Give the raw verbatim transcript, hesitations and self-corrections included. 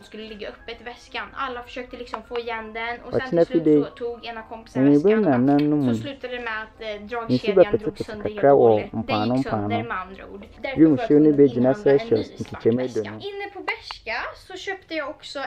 skulle ligga öppet i väskan. Alla försökte liksom få igen den och sen till slut så tog ena kompisen väskan och så slutade det med att eh, dragkedjan drog sönder helt och hållet. Den gick sönder med andra ord. Därför var jag tvungen att inhandla en ny svart väska. Inne på Bershka så köpte jag också